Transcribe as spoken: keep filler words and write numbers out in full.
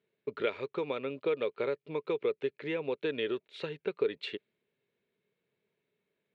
ଗ୍ରାହକମାନଙ୍କ ନକାରାତ୍ମକ ପ୍ରତିକ୍ରିୟା ମୋତେ ନିରୁତ୍ସାହିତ କରିଛି।